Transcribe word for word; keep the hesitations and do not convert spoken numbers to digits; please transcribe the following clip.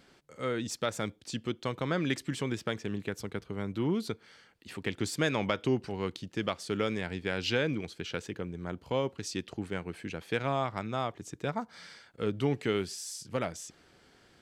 Euh, il se passe un petit peu de temps quand même. L'expulsion d'Espagne, c'est mille quatre cent quatre-vingt-douze. Il faut quelques semaines en bateau pour quitter Barcelone et arriver à Gênes, où on se fait chasser comme des malpropres, essayer de trouver un refuge à Ferrare, à Naples, et cetera. Euh, donc, euh, voilà, c'est...